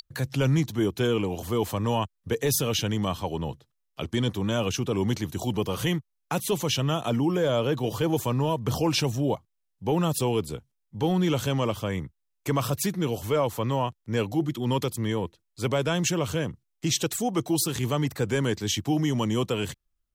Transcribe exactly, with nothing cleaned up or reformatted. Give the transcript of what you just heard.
הקטלנית ביותר לרוכבי אופנוע בעשר השנים האחרונות. על פי נתוני הרשות הלאומית לבטיחות בדרכים, עד סוף השנה עלול להיהרג רוכב אופנוע בכל שבוע. בואו נעצור את זה. בואו נילחם על החיים. כמחצית מרוכבי האופנוע נהרגו בתאונות עצמיות. זה בידיים שלכם. השתתפו בקורס רכיבה מתקדמת לשיפור מיומנויות הרכיבה.